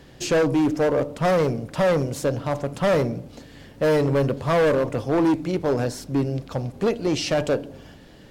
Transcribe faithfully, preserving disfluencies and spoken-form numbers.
shall be for a time, times and half a time. And when the power of the holy people has been completely shattered,